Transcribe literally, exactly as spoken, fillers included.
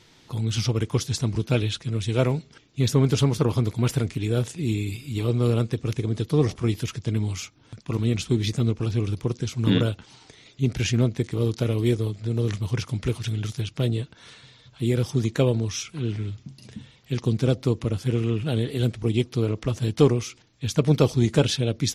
con esos sobrecostes tan brutales que nos llegaron. Y en este momento estamos trabajando con más tranquilidad y, y llevando adelante prácticamente todos los proyectos que tenemos. Por la mañana estuve visitando el Palacio de los Deportes, una mm. obra impresionante que va a dotar a Oviedo de uno de los mejores complejos en el norte de España. Ayer adjudicábamos el, el contrato para hacer el, el anteproyecto de la Plaza de Toros. Está a punto de adjudicarse a la pista